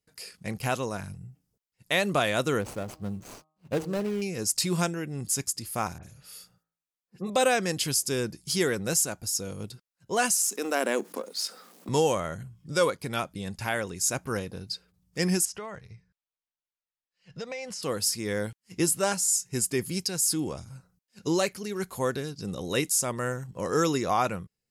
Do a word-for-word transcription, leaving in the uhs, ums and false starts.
and Catalan, and by other assessments, as many as two hundred sixty-five. But I'm interested, here in this episode, less in that output, more, though it cannot be entirely separated, in his story. The main source here is thus his De Vita Sua, likely recorded in the late summer or early autumn